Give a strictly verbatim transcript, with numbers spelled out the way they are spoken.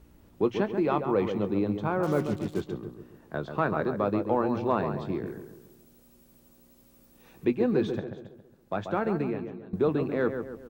We'll check the operation of the entire emergency system, as highlighted by the orange lines here. Begin this test by starting the engine and building air